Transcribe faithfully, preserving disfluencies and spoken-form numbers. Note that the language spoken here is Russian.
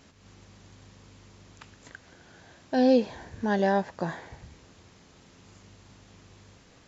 эй малявка